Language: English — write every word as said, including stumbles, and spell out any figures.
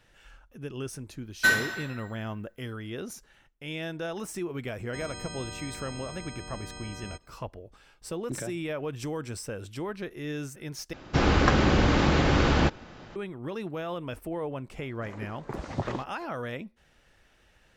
that listen to the show in and around the areas. And uh, let's see what we got here. I got a couple to choose from. Well, I think we could probably squeeze in a couple. So let's okay. see uh, what Georgia says. Georgia is in state doing really well in my four oh one k right now. But my I R A